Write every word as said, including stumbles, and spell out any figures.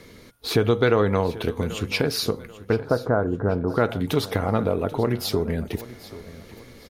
Si adoperò inoltre con successo per staccare il Granducato di Toscana dalla coalizione antifascista.